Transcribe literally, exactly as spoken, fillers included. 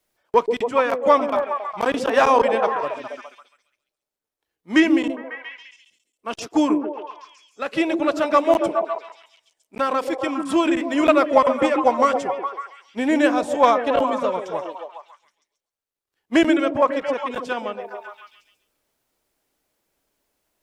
wakijua ya kwamba maisha yao inaenda kubadilika. Mimi nashukuru, lakini kuna changamoto, na rafiki mzuri ni yule anakuambia kwa macho ni nini haswa kinaumiza watu wake. Mimi nimepewa kiti cha Kenya chama